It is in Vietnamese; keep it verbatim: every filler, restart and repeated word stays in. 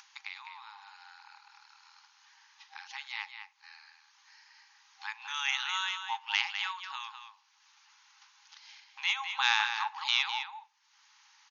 cái kiểu à, thấy nhạc là người ơi một lẽ vô thường, nếu mà không hiểu